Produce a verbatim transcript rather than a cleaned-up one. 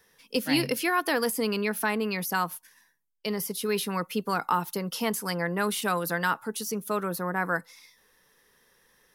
If right. you if you're out there listening and you're finding yourself in a situation where people are often canceling or no shows or not purchasing photos or whatever,